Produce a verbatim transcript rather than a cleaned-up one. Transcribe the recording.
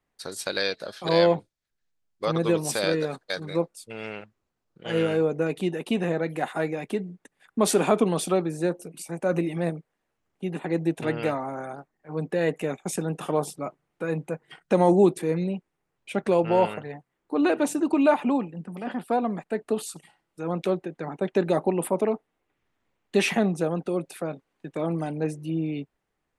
مسلسلات، افلام، اه، برضه الكوميديا بتساعد المصريه الحاجات دي. بالظبط. مم. ايوه مم. ايوه، ده اكيد اكيد هيرجع حاجه اكيد. المسرحيات المصريه بالذات مسرحيات عادل امام، اكيد الحاجات دي مم. ترجع. آه، وانت قاعد كده تحس ان انت خلاص، لا انت انت انت موجود، فاهمني؟ بشكل او باخر مم. يعني. كلها بس دي كلها حلول، انت في الاخر فعلا محتاج تفصل. زي ما انت قلت، انت محتاج ترجع كل فتره تشحن، زي ما انت قلت فعلا، تتعامل مع الناس دي